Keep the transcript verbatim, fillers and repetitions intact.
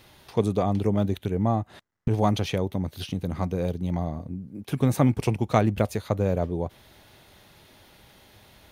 wchodzę do Andromedy, który ma, włącza się automatycznie ten H D R, nie ma, tylko na samym początku kalibracja H D R a była.